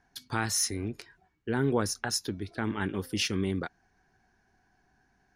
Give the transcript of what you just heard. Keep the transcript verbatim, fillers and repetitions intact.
After his passing, Lang was asked to become an official member.